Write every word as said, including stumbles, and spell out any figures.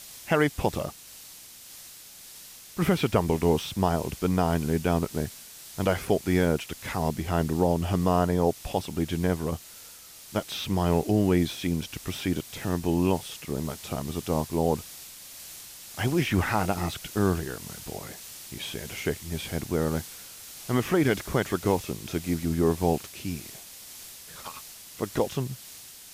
Harry Potter." Professor Dumbledore smiled benignly down at me, and I fought the urge to cower behind Ron, Hermione, or possibly Ginevra. That smile always seems to precede a terrible loss during my time as a Dark Lord. "I wish you had asked earlier, my boy," he said, shaking his head wearily. "I'm afraid I'd quite forgotten to give you your vault key." "Forgotten?"